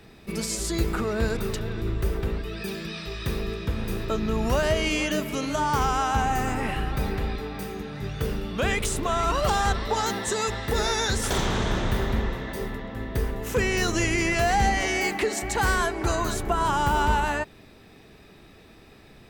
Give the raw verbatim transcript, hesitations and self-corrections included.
The secret and the weight of the lie makes my heart want to burst. Feel the ache as time goes by.